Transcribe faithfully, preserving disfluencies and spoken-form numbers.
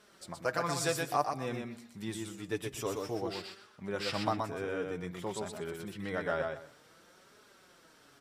Da kann man sich sehr viel abnehmen, wie, so, wie der Typ so euphorisch und wieder charmant äh, den, den Close einfällt. Finde ich mega geil.